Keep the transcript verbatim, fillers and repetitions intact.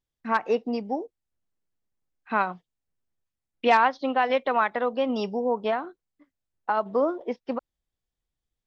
हाँ, एक नींबू। हाँ, प्याज निकाले, टमाटर हो गया, नींबू हो गया। अब इसके बाद